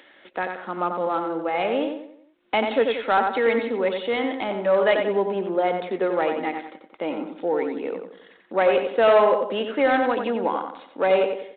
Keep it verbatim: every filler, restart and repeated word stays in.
that come up along the way, and to trust your intuition and know that you will be led to the right next thing for you, right? So be clear on what you want, right?